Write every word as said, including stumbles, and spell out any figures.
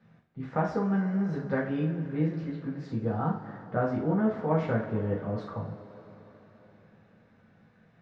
Die Fassungen sind dagegen wesentlich günstiger, da sie ohne Vorschaltgerät auskommen.